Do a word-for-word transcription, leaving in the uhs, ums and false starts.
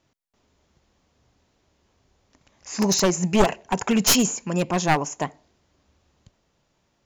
слушай сбер отключись мне пожалуйста